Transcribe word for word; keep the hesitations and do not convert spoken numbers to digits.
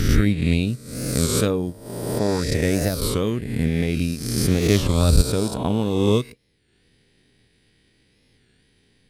treat me. So for today's episode and maybe some additional episodes, I want to look